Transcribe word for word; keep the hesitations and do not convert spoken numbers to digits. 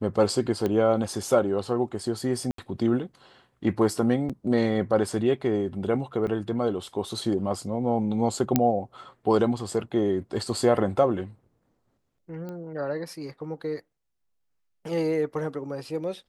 Me parece que sería necesario, es algo que sí o sí es indiscutible. Y pues también me parecería que tendríamos que ver el tema de los costos y demás, ¿no? No, no sé cómo podremos hacer que esto sea rentable. Mm, la verdad que sí, es como que, eh, por ejemplo, como decíamos.